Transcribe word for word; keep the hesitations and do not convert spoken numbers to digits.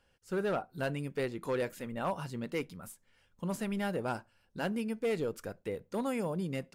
それでは、ランディングページ攻略セミナーを始めていきます。このセミナーでは、ランディングページを使ってどのようにネット